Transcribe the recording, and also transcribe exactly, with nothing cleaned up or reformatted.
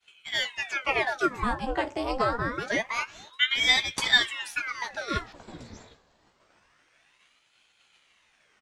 Drawing करते हैं गाँव में।